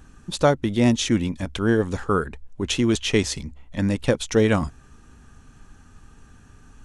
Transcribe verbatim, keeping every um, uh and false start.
Stock began shooting at the rear of the herd, which he was chasing, and they kept straight on.